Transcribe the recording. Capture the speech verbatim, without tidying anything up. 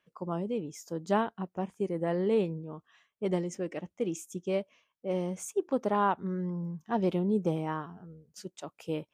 come avete visto, già a partire dal legno e dalle sue caratteristiche, ehm, si potrà, mhmm, avere un'idea, mhmm, su ciò che